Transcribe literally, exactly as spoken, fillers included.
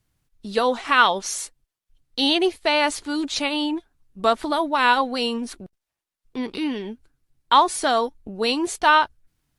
Your house. Any fast food chain. Buffalo Wild Wings. Mm-mm. Also, Wingstop.